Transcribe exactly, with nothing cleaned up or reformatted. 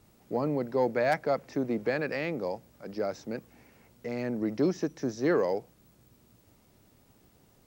one would go back up to the Bennett angle adjustment and reduce it to zero